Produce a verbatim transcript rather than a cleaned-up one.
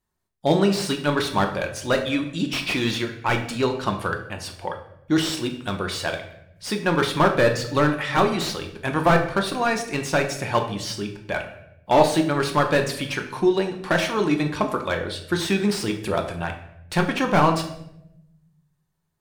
Only Sleep Number smart beds let you each choose your ideal comfort and support, your Sleep Number setting. Sleep Number smart beds learn how you sleep and provide personalized insights to help you sleep better. All Sleep Number smart beds feature cooling, pressure-relieving comfort layers for soothing sleep throughout the night. Temperature balance